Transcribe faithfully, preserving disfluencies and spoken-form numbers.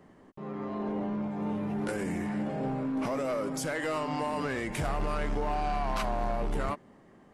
Hey, hold up, take a moment, count my guap.